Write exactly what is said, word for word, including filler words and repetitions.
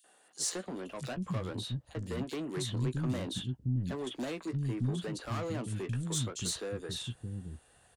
The settlement of that province had then been recently commenced, and was made with peoples entirely unfit for such a service.